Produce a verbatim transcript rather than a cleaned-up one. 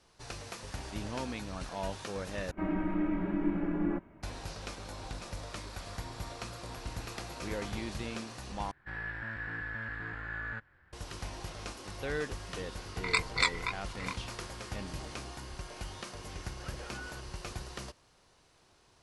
Dehoming on all four heads. We are using Mach. The third bit is a half inch